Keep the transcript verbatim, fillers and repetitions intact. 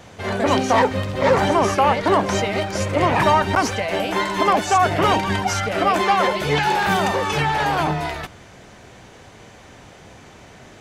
Come on, Star. Come on, Star. Come on. Six. Come on, Star. Come. Stay. Come on, Star. Come on. Stay. Come on, Star. Yeah. Yeah.